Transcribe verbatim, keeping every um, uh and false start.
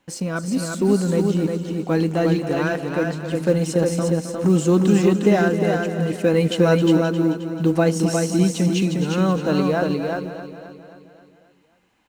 assim, absurdo, né, de, de qualidade gráfica, de diferenciação para os outros G T As, né, tipo, diferente lá do, do Vice City antigão, tá ligado?